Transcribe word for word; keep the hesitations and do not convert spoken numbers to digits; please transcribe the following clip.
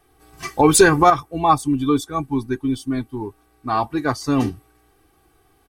Observar o máximo de dois campos de conhecimento na aplicação